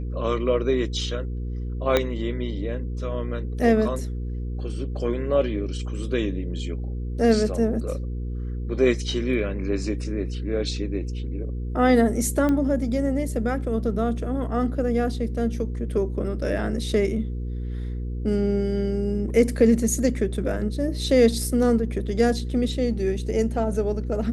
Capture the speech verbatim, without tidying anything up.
ahırlarda yetişen, aynı yemi yiyen, tamamen kokan evet. kuzu, koyunlar yiyoruz. Kuzu da yediğimiz yok Evet İstanbul'da. evet. Bu da etkiliyor yani, lezzeti de etkiliyor, her şeyi de etkiliyor. Aynen, İstanbul hadi gene neyse, belki o da daha çok, ama Ankara gerçekten çok kötü o konuda yani şey hmm, et kalitesi de kötü bence, şey açısından da kötü. Gerçi kimi şey diyor işte, en taze balıklar